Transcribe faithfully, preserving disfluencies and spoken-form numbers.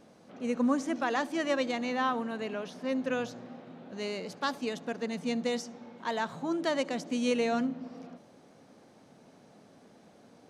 Y de cómo ese Palacio de Avellaneda, uno de los centros de espacios pertenecientes a la Junta de Castilla y León,